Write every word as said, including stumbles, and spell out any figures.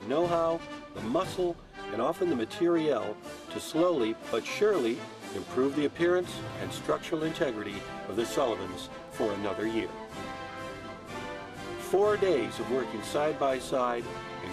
know-how, the muscle, and often the materiel to slowly but surely improve the appearance and structural integrity of the Sullivans for another year. Four days of working side by side